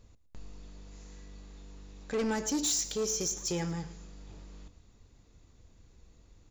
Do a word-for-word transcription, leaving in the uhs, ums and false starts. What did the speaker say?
климатические системы